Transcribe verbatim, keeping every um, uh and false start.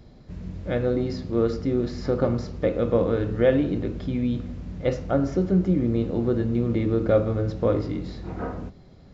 analysts were still circumspect about a rally in the kiwi as uncertainty remained over the new Labour government's policies